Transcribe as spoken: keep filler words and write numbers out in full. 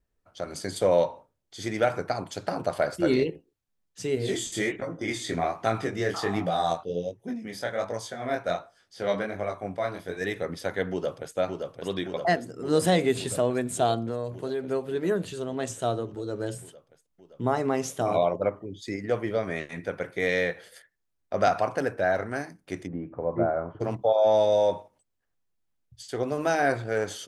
Cioè, nel senso, ci si diverte tanto, c'è tanta festa lì. Sì? Sì, Sì? sì, tantissima, tanti di al Ah, celibato. Quindi mi sa che la prossima meta, se va bene con la compagna Federica, mi sa che è Budapest, eh? Te lo Budapest, dico. eh, Budapest, lo sai Budapest, che ci stavo Budapest, Budapest, pensando? Budapest, Potrebbe, potrebbe- io non ci Budapest, sono mai Budapest, stato a Budapest, Budapest. Budapest, Mai, Budapest. mai No, stato. guarda, te la consiglio vivamente perché, vabbè, a parte le terme, che ti dico, Mm. vabbè, sono un po'. Secondo me, eh,